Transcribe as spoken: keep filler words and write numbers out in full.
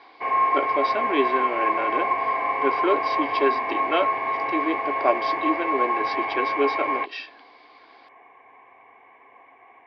But for some reason or another, the float switches did not activate the pumps even when the switches were submerged.